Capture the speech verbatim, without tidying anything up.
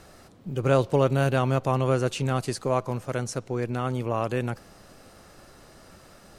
Dobré odpoledne, dámy a pánové, začíná tisková konference po jednání vlády, na